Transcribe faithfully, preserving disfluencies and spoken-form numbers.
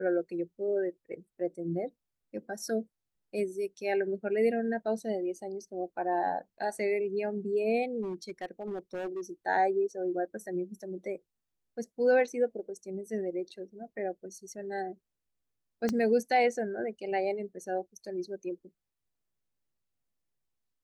pero lo que yo puedo de pre- pretender que pasó es de que a lo mejor le dieron una pausa de diez años como para hacer el guión bien y checar como todos los detalles, o igual pues también justamente, pues pudo haber sido por cuestiones de derechos, ¿no? Pero pues sí suena, pues me gusta eso, ¿no? De que la hayan empezado justo al mismo tiempo.